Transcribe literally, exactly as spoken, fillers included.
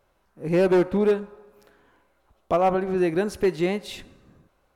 Reabertura. Palavra livre de grande expediente.